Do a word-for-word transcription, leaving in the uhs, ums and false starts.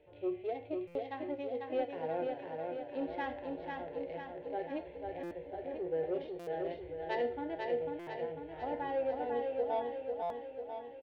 توصیه شهر توصیه قرار این شهر این شهر اقتصادی اقتصادی رو به رشد داره و امکان امکان برای